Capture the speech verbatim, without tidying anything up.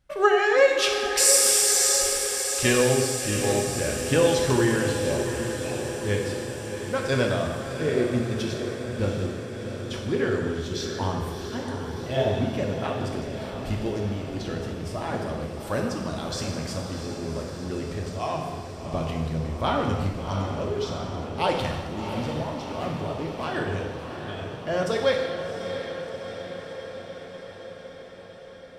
Rage kills people dead. Kills careers dead. It's not in enough. It, it, it just the, the Twitter was just on fire all weekend about this because people immediately started taking sides. I'm like friends of mine. I've seen like some people who were like really pissed off about James Gunn being fired, and the people on the other side. I can't believe he's a monster. I'm glad they fired him. And it's like, wait.